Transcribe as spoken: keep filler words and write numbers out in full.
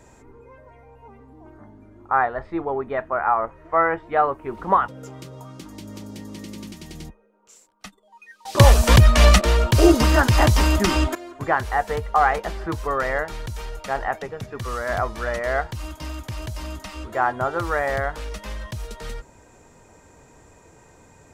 Alright, let's see what we get for our first yellow cube. Come on. Go! Oh, we got an epic, dude. We got an epic. Alright, a super rare. Got an epic, a super rare, a rare. We got another rare.